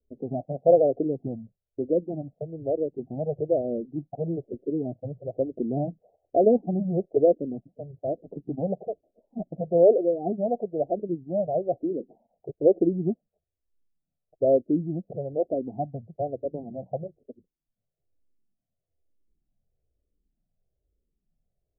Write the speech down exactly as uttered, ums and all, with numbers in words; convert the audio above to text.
انت عشان اتفرج على كل افلامه بجد. انا مستني مره كنت مره كده اجيب كل سلسله افلام الافلام كلها. الاقي حبيبي وسط بقى كان اساسا مش عارف كنت بقول لك كنت بقول لك عايز اقول لك كنت بحب ازاي. انا عايز احكي لك كنت فاكر يجي بص فيجي بص على الموقع المحدد بتاعنا طبعا الله يرحمه.